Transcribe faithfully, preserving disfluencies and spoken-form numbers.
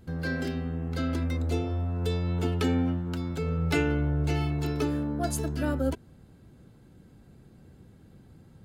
What's the problem?